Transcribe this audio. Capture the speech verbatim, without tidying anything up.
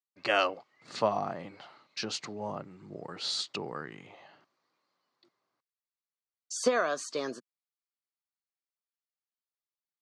Go. Fine. Just one more story. Sarah stands